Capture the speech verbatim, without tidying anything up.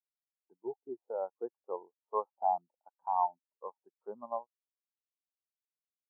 The book is a critical, first-hand account of the criminal.